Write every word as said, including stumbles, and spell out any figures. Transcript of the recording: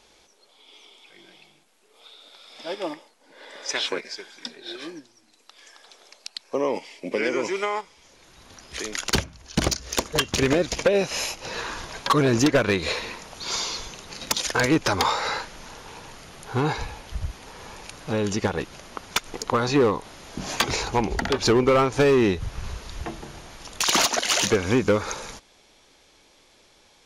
Se fue. Se fue. Se fue. Bueno, compañero. Uno. Sí. El primer pez con el Jika Rig. Aquí estamos. ¿Ah? El Jika Rig. Pues ha sido, vamos, el segundo lance y, y pececito.